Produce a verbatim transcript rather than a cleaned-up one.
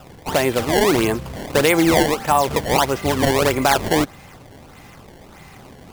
things of warning them, but every year they get calls, the office won't know where they can buy food.